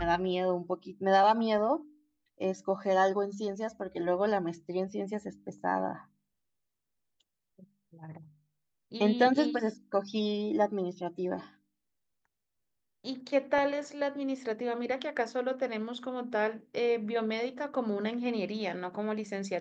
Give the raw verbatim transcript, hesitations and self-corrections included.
me da miedo un poquito, me daba miedo escoger algo en ciencias porque luego la maestría en ciencias es pesada. Claro. Entonces, ¿Y, pues escogí la administrativa. y, y qué tal es la administrativa? Mira que acá solo tenemos como tal eh, biomédica como una ingeniería, no como licenciatura.